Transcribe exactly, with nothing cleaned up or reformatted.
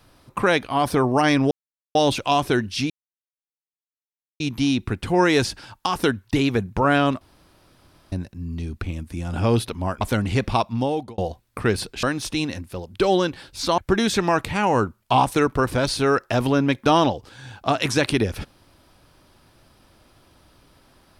Craig author Ryan Walsh, author G D Pretorius, author David Brown, and new Pantheon host Martin, author and hip-hop mogul Chris Bernstein and Philip Dolan, song producer Mark Howard, author Professor Evelyn McDonald, uh, executive